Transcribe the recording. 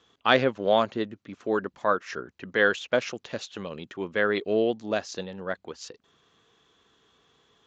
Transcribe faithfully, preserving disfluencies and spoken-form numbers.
I have wanted, before departure, to bear special testimony to a very old lesson and requisite.